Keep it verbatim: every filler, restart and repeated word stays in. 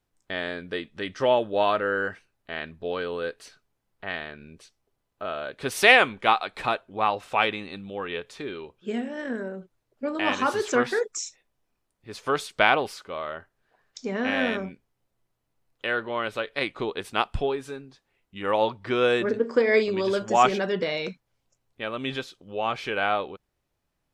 and they they draw water and boil it, and uh, cause Sam got a cut while fighting in Moria too. Yeah, our little and hobbits are hurt. His first battle scar. Yeah, and Aragorn is like, "Hey, cool. It's not poisoned. You're all good. We're the clear. You will live to wash... see another day." Yeah, let me just wash it out with